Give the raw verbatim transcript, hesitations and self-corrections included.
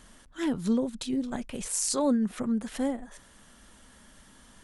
I have loved you like a son from the first.